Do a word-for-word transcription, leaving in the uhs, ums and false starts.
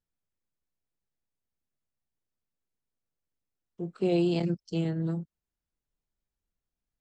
Ok, entiendo.